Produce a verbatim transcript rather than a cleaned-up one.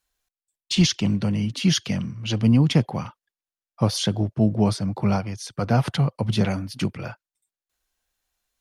Ciszkiem do niej, ciszkiem, żeby nie uciekła — ostrzegł półgłosem kulawiec, badawczo obdzierając dziuplę.